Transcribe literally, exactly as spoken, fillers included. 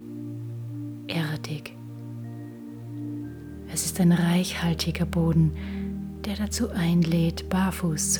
erdig. Es ist ein reichhaltiger Boden, der dazu einlädt, barfuß